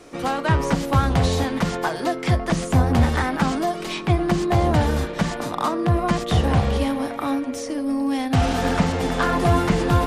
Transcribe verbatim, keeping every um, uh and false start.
Programs to function. I look at the sun and I look in the mirror. I'm on the right track, yeah, we're on to a winner. I don't know